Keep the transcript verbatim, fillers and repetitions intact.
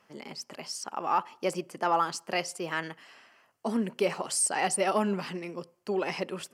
stressaavaa. Ja sitten se tavallaan stressihän on kehossa ja se on vähän niin kuin tulehdusta.